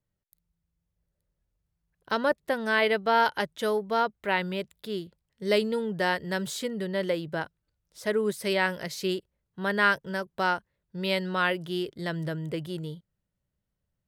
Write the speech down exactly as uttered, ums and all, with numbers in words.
ꯑꯃꯠꯇ ꯉꯥꯏꯔꯕ ꯑꯆꯧꯕ ꯄ꯭ꯔꯥꯏꯃꯦꯠꯀꯤ ꯂꯩꯅꯨꯡꯗ ꯅꯝꯁꯤꯟꯗꯨꯅ ꯂꯩꯕ, ꯁꯔꯨ ꯁꯌꯥꯡ ꯑꯁꯤ ꯃꯅꯥꯛ ꯅꯛꯄ ꯃ꯭ꯌꯥꯟꯃꯥꯔꯒꯤ ꯂꯝꯗꯝꯗꯒꯤꯅꯤ꯫